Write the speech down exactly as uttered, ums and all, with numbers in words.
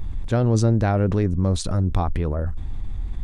John was undoubtedly the most unpopular.